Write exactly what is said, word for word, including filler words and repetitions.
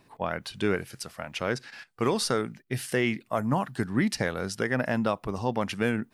required to do it if it's a franchise. But also, if they are not good retailers, they're going to end up with a whole bunch of in-